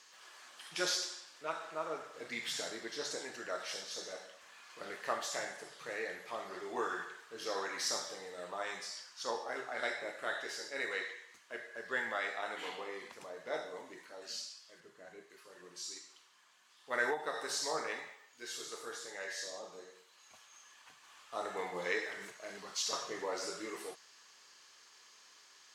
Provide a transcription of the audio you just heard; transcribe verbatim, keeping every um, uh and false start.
just not, not a, a deep study, but just an introduction so that when it comes time to pray and ponder the word, there's already something in our minds. So I, I like that practice. And anyway, I, I bring my Anima Way to my bedroom because I look at it before I go to sleep. When I woke up this morning, this was the first thing I saw, the Anima Way, and, and what struck me was the beautiful